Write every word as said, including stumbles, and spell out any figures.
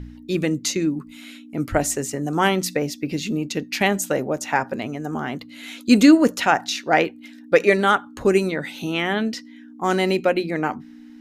even two impresses in the mind space, because you need to translate what's happening in the mind. You do with touch, right? But you're not putting your hand on anybody. You're not